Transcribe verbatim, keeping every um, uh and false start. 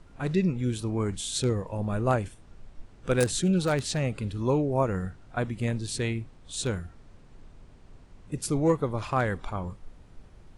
I didn't use the word sir all my life, but as soon as I sank into low water, I began to say sir. It's the work of a higher power.